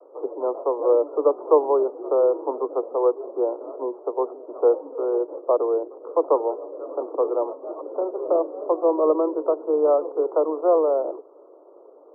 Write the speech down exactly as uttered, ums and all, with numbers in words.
finansowe. Dodatkowo jeszcze fundusze sołeckie w miejscowości też wsparły kwotowo ten program. W ten zestaw wchodzą elementy takie jak karuzele,